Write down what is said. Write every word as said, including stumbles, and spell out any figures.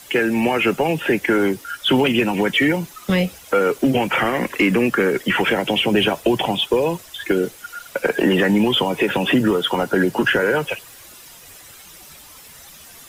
qu'elle, moi je pense, c'est que souvent ils viennent en voiture oui. euh, ou en train, et donc euh, il faut faire attention déjà au transport, parce que euh, les animaux sont assez sensibles à ce qu'on appelle le coup de chaleur.